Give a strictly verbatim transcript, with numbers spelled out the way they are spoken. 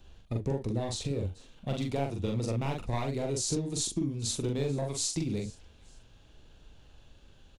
I brought the last here, and you gathered them as a magpie gathers silver spoons for the mere love of stealing.